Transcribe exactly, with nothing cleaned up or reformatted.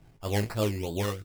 I won't tell you a word.